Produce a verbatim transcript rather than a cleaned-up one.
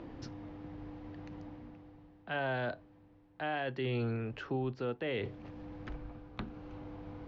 Uh, adding to the day